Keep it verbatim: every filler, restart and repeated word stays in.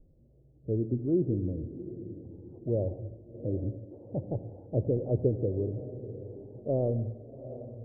They would be grieving me. Well, maybe. I think I think they would. Um,